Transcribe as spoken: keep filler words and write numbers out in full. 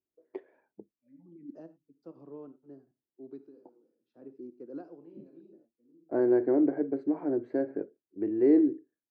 عيوني القلب سهرانة وبت مش عارف إيه كده، لأ أغنية جميلة، جميلة. انا كمان بحب اسمعها انا مسافر بالليل.